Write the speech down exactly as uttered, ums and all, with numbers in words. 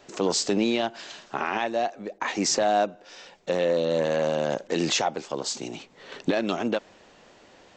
الفلسطينية على حساب الشعب الفلسطيني، لأنه عندما